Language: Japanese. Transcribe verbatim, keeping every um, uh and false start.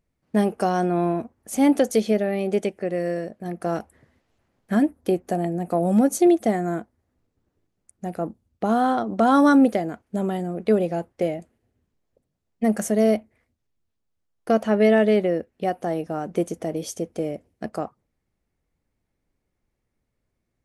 なんかあの、千と千尋に出てくる、なんか、なんて言ったらいいの、なんかお餅みたいな、なんかバー、バーワンみたいな名前の料理があって、なんかそれが食べられる屋台が出てたりしてて、なんか、